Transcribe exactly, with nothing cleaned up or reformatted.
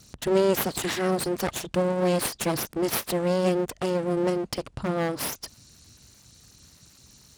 To me, such a house and such a doorway suggest mystery and a romantic past.